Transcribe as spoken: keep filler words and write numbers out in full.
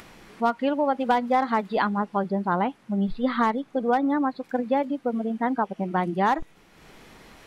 Wakil Bupati Banjar Haji Ahmad Fauzan Saleh mengisi hari keduanya masuk kerja di pemerintahan Kabupaten Banjar